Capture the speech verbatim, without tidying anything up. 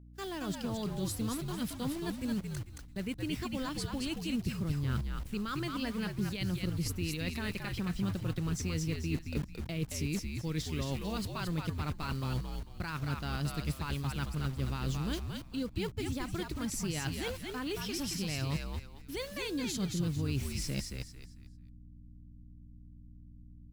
χαλαρός. Και όντως θυμάμαι τον εαυτό μου να την. Δηλαδή την είχα απολαύσει πολύ εκείνη τη χρονιά. Θυμάμαι δηλαδή να πηγαίνω φροντιστήριο. Έκανα και κάποια μαθήματα προετοιμασίας γιατί έτσι, χωρίς λόγο, ας πάρουμε και παραπάνω πράγματα στο κεφάλι μας να έχουμε να διαβάζουμε. Η οποία παιδιά προετοιμασία, δεν, αλήθεια σας λέω, δεν ένιωσα ότι με βοήθησε.